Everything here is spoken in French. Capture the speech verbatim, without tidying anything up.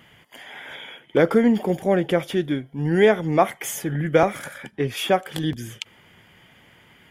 La commune comprend les quartiers de Nieuwermarkt, Lubach et Schaerklibbe.